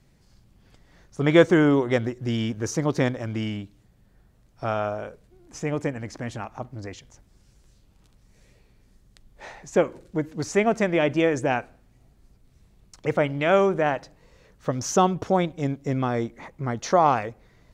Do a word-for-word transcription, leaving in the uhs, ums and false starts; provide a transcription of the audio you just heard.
So let me go through, again, the, the, the singleton and the uh, singleton and expansion optimizations. So with, with singleton, the idea is that if I know that from some point in, in my, my try,